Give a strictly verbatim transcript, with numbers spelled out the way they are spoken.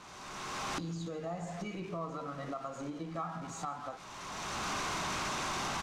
I suoi resti riposano nella basilica di Santa